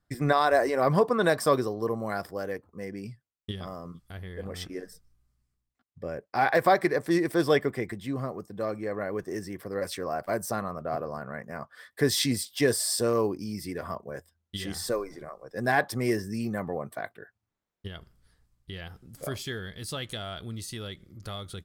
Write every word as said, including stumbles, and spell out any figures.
He's not, a, you know, I'm hoping the next dog is a little more athletic, maybe. Yeah, um, I hear than what she is. But I, if I could, if, if it's like, okay, could you hunt with the dog you have right with Izzy for the rest of your life? I'd sign on the dotted line right now because she's just so easy to hunt with. Yeah. She's so easy to hunt with. And that to me is the number one factor. Yeah. Yeah, so. For sure. It's like uh, when you see like dogs like